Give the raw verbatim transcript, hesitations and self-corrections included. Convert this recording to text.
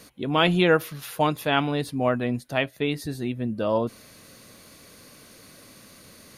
You might hear of font families more than typefaces even though